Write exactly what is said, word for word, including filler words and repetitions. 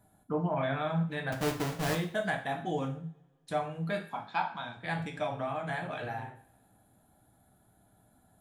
Đúng rồi á, nên là tôi cũng thấy rất là đáng buồn trong cái khoảnh khắc mà cái anh phi công đó đã gọi là